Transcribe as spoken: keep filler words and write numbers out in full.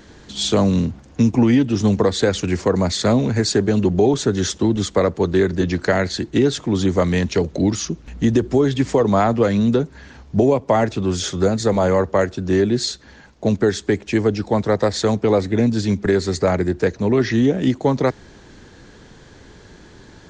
são incluídos num processo de formação, recebendo bolsa de estudos para poder dedicar-se exclusivamente ao curso e depois de formado ainda, boa parte dos estudantes, a maior parte deles, com perspectiva de contratação pelas grandes empresas da área de tecnologia e contra